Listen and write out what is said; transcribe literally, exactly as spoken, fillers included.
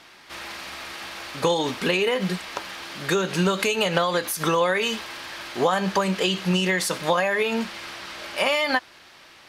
Gold-plated, good-looking in all its glory, one point eight meters of wiring, and